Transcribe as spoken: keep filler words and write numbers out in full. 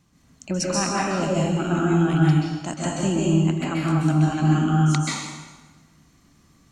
It was quite clear in my mind that the thing had come from the black mountains.